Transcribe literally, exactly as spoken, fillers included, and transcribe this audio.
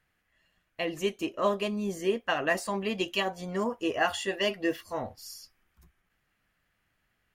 Elles étaient organisées par l'Assemblée des cardinaux et archevêques de France.